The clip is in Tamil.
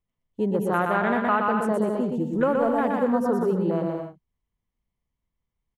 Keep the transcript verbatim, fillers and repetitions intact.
இந்த சாதாரண காட்டன் சேலைக்கு இவ்ளோ விலை அதிகமா சொல்றீங்களே?